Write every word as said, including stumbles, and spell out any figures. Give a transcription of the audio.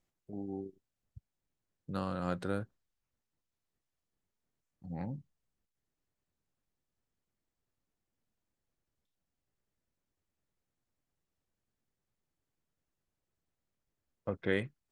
Uh, no, no, otra. No. Ok.